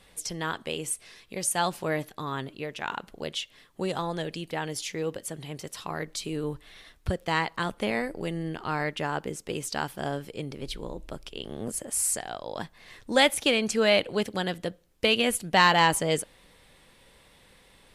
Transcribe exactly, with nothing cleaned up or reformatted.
to not base your self-worth on your job, which we all know deep down is true, but sometimes it's hard to put that out there when our job is based off of individual bookings. So let's get into it with one of the biggest badasses.